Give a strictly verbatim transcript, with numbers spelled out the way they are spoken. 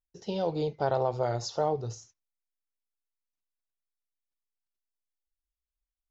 Você tem alguém para lavar as fraldas?